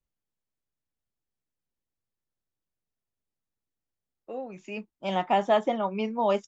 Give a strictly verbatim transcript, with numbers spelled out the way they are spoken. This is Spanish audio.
Uy, sí, en la casa hacen lo mismo, es